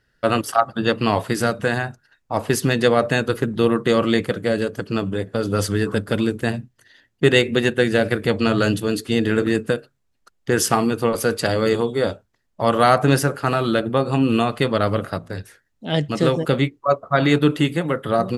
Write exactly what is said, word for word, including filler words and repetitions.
और हम सात बजे अपना ऑफिस आते हैं। ऑफिस में जब आते हैं तो फिर दो रोटी और लेकर के आ जाते हैं, अपना ब्रेकफास्ट दस बजे तक कर लेते हैं। फिर एक बजे तक जा करके अपना लंच वंच किए, डेढ़ बजे तक। फिर शाम में थोड़ा सा चाय वाय हो गया। और रात में सर खाना लगभग हम नौ के बराबर खाते हैं। अच्छा मतलब सर। कभी कभार खा लिए तो ठीक है, बट रात में